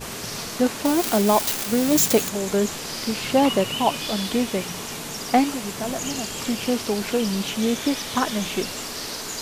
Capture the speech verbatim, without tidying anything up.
The forum allowed various stakeholders to share their thoughts on giving and the development of future social initiative partnerships.